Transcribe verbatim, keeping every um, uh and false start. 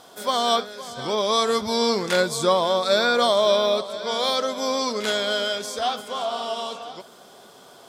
قربون زائرات قربون صفات